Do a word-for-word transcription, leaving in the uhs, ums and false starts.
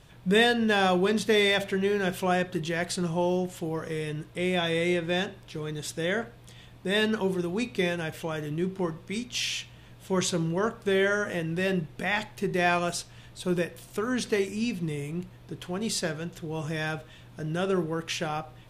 Then uh, Wednesday afternoon, I fly up to Jackson Hole for an A I A event. Join us there. Then over the weekend, I fly to Newport Beach for some work there, and then back to Dallas, so that Thursday evening, the twenty-seventh, we'll have another workshop